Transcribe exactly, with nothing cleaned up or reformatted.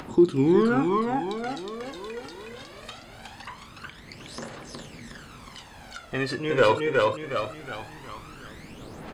Goed roeren. Goed roeren. En is het nu wel? Nu wel, nu wel, nu wel.